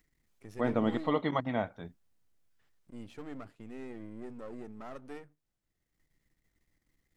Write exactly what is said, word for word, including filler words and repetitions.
que sería Cuéntame, ¿qué fue lo muy... que imaginaste? Y yo me imaginé viviendo ahí en Marte,